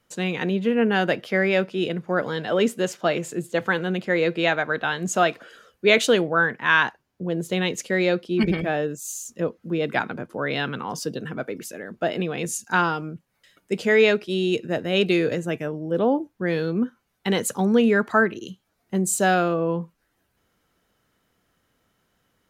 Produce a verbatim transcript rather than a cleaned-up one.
I need you to know that karaoke in Portland, at least this place, is different than the karaoke I've ever done. So like we actually weren't at Wednesday night's karaoke mm-hmm. because it, we had gotten up at four a.m. and also didn't have a babysitter. But anyways, um, the karaoke that they do is like a little room and it's only your party. And so